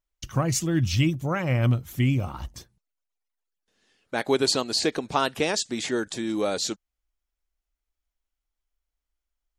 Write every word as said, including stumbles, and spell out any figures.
Chrysler, Jeep, Ram, Fiat. Back with us on the Sic 'Em podcast. Be sure to uh, subscribe.